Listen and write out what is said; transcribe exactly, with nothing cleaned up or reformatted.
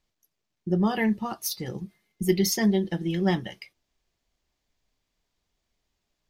The modern pot still is a descendant of the alembic.